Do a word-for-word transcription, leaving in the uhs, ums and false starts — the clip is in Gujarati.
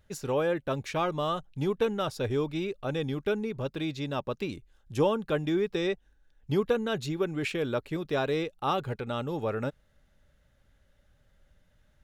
મિસ રોયલ ટંકશાળમાં ન્યૂટનના સહયોગી અને ન્યૂટનની ભત્રીજીના પતિ જ્હોન કનદયુઇતે ન્યૂટનના જીવન વિશે લખ્યું ત્યારે આ ઘટનાનું વર્ણન